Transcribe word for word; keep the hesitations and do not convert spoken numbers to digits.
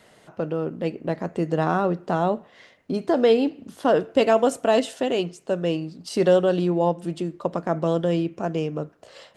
no- na, na catedral e tal. E também fa- pegar umas praias diferentes também, tirando ali o óbvio de Copacabana e Ipanema.